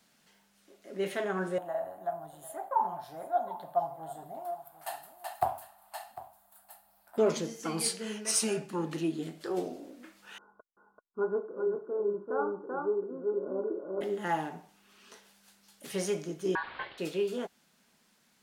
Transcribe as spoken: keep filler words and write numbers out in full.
Il fallait enlever la, la moisissure pour manger, on n'était pas empoisonné. Quand je pense, c'est poudriette. Oh. Elle faisait des rillettes.